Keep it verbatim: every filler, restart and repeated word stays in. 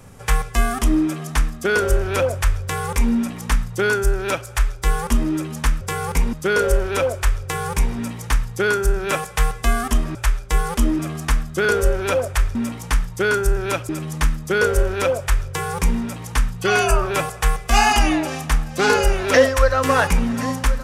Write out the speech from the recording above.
Hey, what am I?